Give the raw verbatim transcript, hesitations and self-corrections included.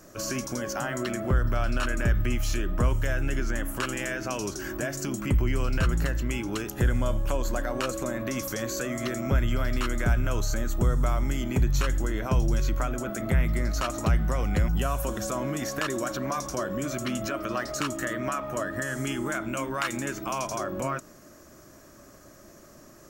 Sequence, I ain't really worried about none of that beef shit. Broke ass niggas and friendly ass hoes, that's two people you'll never catch me with. Hit them up close like I was playing defense. Say you getting money, you ain't even got no sense. Worry about me, need to check where your hoe went. She probably with the gang getting tossed like bro now. Y'all focus on me, steady watching my part. Music be jumping like two K, my part. Hearing me rap, no writing, it's all art. Bars